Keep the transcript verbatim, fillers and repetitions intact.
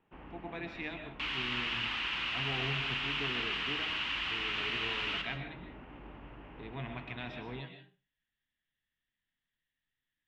Un poco parecida porque eh, hago un sofrito de verdura, eh, le agrego la carne, eh, bueno, más que nada cebolla,